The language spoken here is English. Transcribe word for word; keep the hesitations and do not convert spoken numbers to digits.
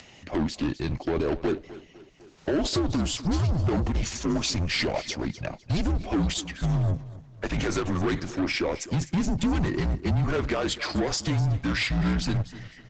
post it and call it out, but also there's really nobody forcing shots right now. Even Post, who I think has every right to force shots, isn't doing it, and, and you have guys trusting their shooters, and